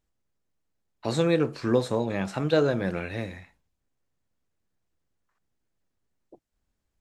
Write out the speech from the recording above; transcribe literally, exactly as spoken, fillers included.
다솜이를 불러서 그냥 삼자대면을 해.